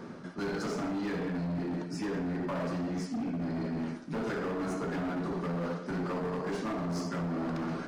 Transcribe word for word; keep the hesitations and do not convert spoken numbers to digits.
czasami jednej, z jednej bardziej niż z innej. Do tego nastawiamy dupę tylko w określoną stronę.